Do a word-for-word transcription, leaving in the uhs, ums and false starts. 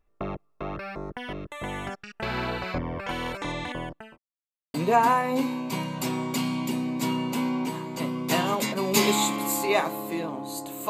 And I, and I wish you could see how it feels to